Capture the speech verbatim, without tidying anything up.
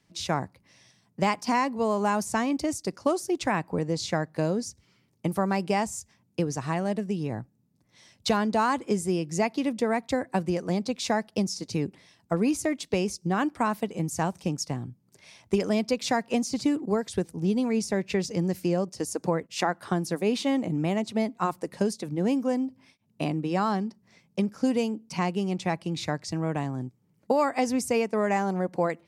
shark. That tag will allow scientists to closely track where this shark goes. And for my guests, it was a highlight of the year. John Dodd is the executive director of the Atlantic Shark Institute, a research-based nonprofit in South Kingstown. The Atlantic Shark Institute works with leading researchers in the field to support shark conservation and management off the coast of New England and beyond, including tagging and tracking sharks in Rhode Island. Or, as we say at the Rhode Island Report,